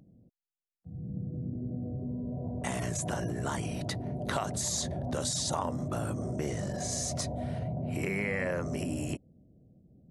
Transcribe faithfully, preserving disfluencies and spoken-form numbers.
As the light cuts the somber mist, hear me